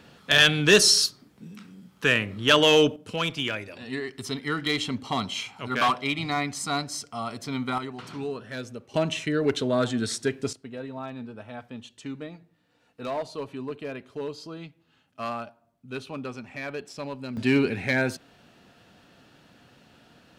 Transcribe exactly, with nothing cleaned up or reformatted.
And this thing, yellow pointy item. It's an irrigation punch. Okay. They're about eighty-nine cents. Uh, it's an invaluable tool. It has the punch here, which allows you to stick the spaghetti line into the half-inch tubing. It also, if you look at it closely, uh, this one doesn't have it. Some of them do. It has